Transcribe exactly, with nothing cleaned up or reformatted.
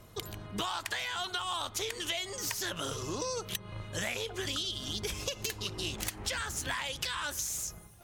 But they are not invincible. They bleed, just like us.